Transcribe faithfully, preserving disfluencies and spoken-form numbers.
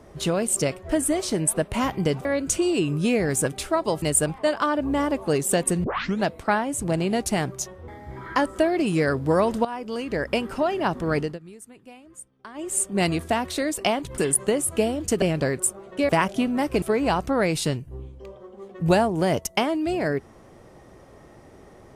Joystick positions the patented guaranteeing years of troublesome that automatically sets in a prize-winning attempt. A thirty-year worldwide leader in coin-operated amusement games, ICE manufactures and puts this game to standards. Vacuum mechanism-free operation, well lit and mirrored.